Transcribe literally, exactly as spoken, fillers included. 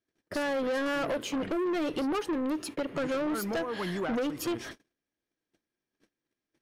Кай, я очень умная, и можно мне теперь, пожалуйста, выйти...